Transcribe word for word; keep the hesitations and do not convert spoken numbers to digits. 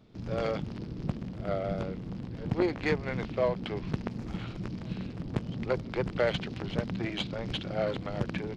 Uh, uh, have we given any thought to let get Pastor present these things to Eisenhower too,